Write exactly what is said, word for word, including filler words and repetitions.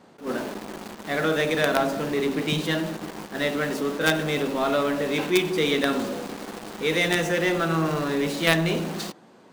కూడా ఎక్కడో దగ్గర రాసుకోండి. రిపిటీషన్ అనేటువంటి సూత్రాన్ని మీరు ఫాలో అవ్వండి. రిపీట్ చేయడం, ఏదైనా సరే మనం విషయాన్ని